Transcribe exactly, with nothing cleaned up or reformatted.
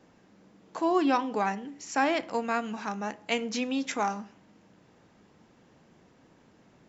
Koh Yong Guan Syed Omar Mohamed and Jimmy Chua